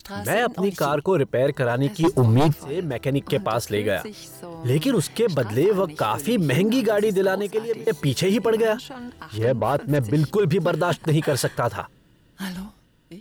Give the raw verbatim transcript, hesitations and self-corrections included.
मैं अपनी कार को रिपेयर कराने की उम्मीद से मैकेनिक के पास ले गया, लेकिन उसके बदले वह काफी महंगी गाड़ी दिलाने के लिए मेरे पीछे ही पड़ गया। यह बात मैं बिल्कुल भी बर्दाश्त नहीं कर सकता था।